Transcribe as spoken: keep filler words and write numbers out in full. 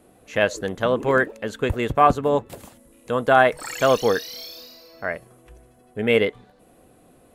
chest, then teleport as quickly as possible. Don't die. Teleport. Alright. We made it.